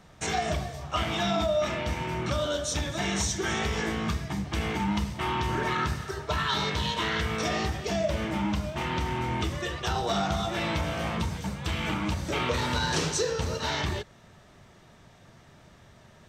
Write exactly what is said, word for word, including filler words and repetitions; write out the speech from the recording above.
On your color T V screen, rock the ball that I can't get, if you know what I mean. The river to the